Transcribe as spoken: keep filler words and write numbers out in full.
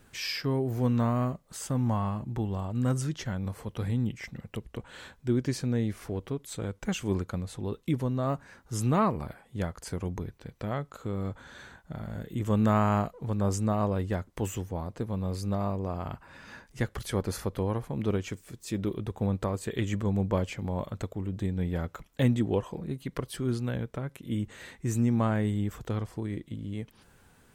що вона сама була надзвичайно фотогенічною. Тобто дивитися на її фото – це теж велика насолода. І вона знала, як це робити, так? І вона, вона знала, як позувати, вона знала, як працювати з фотографом. До речі, в цій документації ейч бі о ми бачимо таку людину, як Енді Уорхол, який працює з нею, так? І, і знімає її, фотографує її.